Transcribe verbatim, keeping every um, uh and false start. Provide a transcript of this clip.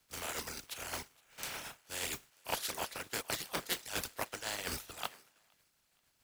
moment, um, the ocelot, I, do, I, I didn't know the proper name for that.